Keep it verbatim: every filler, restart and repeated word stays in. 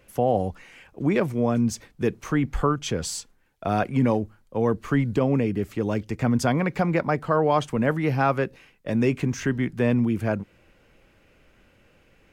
fall. We have ones that pre-purchase, uh, you know, or pre-donate, if you like, to come and say, I'm going to come get my car washed whenever you have it, and they contribute then. We've had